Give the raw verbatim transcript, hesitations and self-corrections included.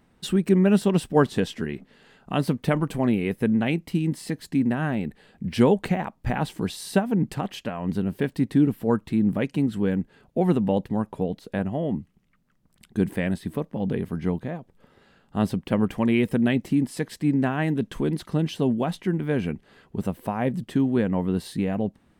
This week in Minnesota sports history. On September twenty-eighth, in nineteen sixty-nine, Joe Kapp passed for seven touchdowns in a fifty-two to fourteen Vikings win over the Baltimore Colts at home. Good fantasy football day for Joe Kapp. On September twenty-eighth, in nineteen sixty-nine, the Twins clinched the Western Division with a five to two win over the Seattle